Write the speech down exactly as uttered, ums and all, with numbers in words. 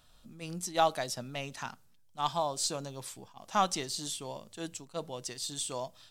名字要改成 Meta， 然后是有那个符号。他有解释说，就是祖克伯解释说，